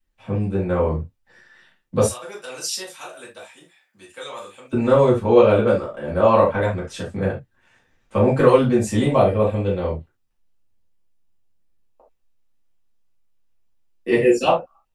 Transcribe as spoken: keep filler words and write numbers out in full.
الحمض النووي. بس اعتقد انا لسه شايف حلقه للدحيح بيتكلم عن الحمض النووي، فهو غالبا يعني اقرب حاجه احنا اكتشفناها. فممكن اقول البنسلين بعد كده الحمض النووي. ايه صح؟